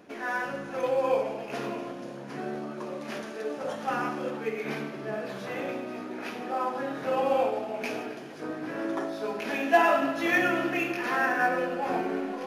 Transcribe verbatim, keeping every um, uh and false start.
So please don't do me, I don't want